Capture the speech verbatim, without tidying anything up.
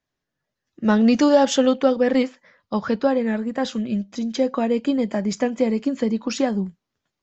Magnitude absolutuak, berriz, objektuaren argitasun intrintsekoarekin eta distantziarekin zerikusia du.